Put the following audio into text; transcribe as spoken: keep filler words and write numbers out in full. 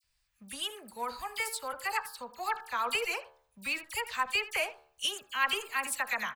ᱵᱤᱱ ᱜᱚᱲᱦᱚᱱ ᱨᱮ ᱥᱚᱨᱠᱟᱨᱟᱜ ᱥᱚᱯᱚᱦᱚᱫ ᱠᱟᱹᱣᱰᱤ ᱨᱮ ᱵᱤᱨᱛᱷᱟᱹ ᱠᱷᱟᱹᱛᱤᱨ ᱛᱮ ᱤᱧ ᱟᱹᱰᱤᱧ ᱟᱹᱲᱤᱥ ᱟᱠᱟᱱᱟ ᱾